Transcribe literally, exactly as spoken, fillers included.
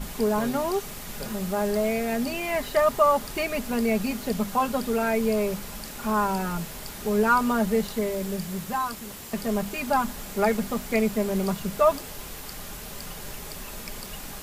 כולנו, אבל אני אשאר פה אופטימית ואני אגיד שבכל זאת אולי העולם הזה שמבוזר, אלטרנטיבה, אולי בסוף כן ייתן לנו משהו טוב.